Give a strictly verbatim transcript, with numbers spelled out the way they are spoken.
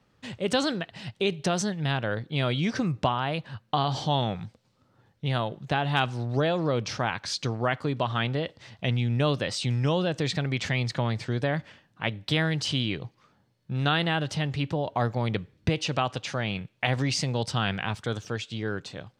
It doesn't, it doesn't matter. You know, you can buy a home, you know, that have railroad tracks directly behind it. And you know this, you know that there's going to be trains going through there. I guarantee you nine out of ten people are going to bitch about the train every single time after the first year or two.